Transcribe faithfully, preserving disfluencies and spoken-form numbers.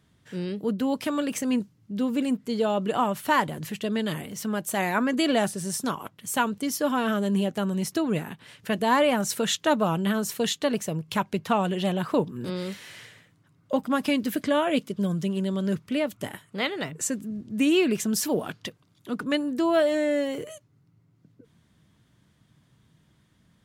Mm. Och då kan man liksom inte, då vill inte jag bli avfärdad, förstår jag menar? Som att säga, ja men det löser sig snart. Samtidigt så har han en helt annan historia. För att det här är hans första barn, hans första liksom kapitalrelation. Mm. Och man kan ju inte förklara riktigt någonting innan man upplevt det. Nej, nej, nej. Så det är ju liksom svårt. Och, men då... Eh,